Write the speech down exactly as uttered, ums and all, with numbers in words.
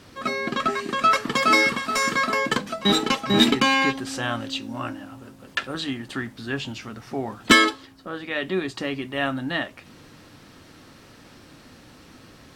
Get, get the sound that you want out of it. But those are your three positions for the four. So all you got to do is take it down the neck.